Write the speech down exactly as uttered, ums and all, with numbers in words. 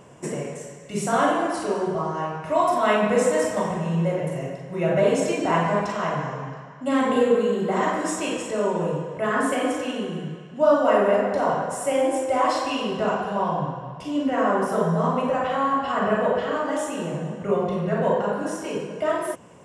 Design and installed by Protyne Business Company Limited. We are based in Bangkok, Thailand. งาน เอ วี และ Acoustics โดยร้าน Sense-D ดับเบิลยู ดับเบิลยู ดับเบิลยู ดอท เซนส์ ดัช ดี ดอท คอม ทีมเราส่งมอบมิตรภาพผ่านระบบภาพและเสียงรวมถึงระบบ Acoustic กั้น